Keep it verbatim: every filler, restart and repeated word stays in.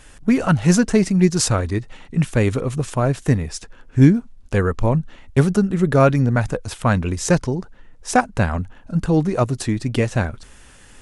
We unhesitatingly decided in favour of the five thinnest, who, thereupon, evidently regarding the matter as finally settled, sat down and told the other two to get out.